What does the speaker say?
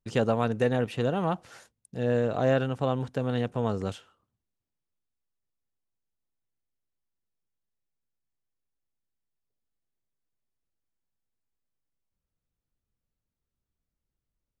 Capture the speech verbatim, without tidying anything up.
Belki adam hani dener bir şeyler ama e, ayarını falan muhtemelen yapamazlar.